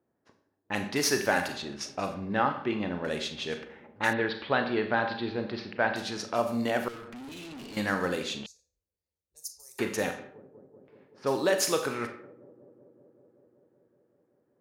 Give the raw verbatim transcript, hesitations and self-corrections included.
and disadvantages of not being in a relationship, and there's plenty of advantages and disadvantages of never being in a relationship. Let's break it down. So let's look at it